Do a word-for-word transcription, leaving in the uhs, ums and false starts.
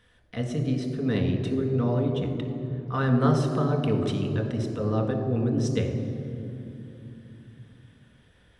as it is for me to acknowledge it. I am thus far guilty of this beloved woman's death.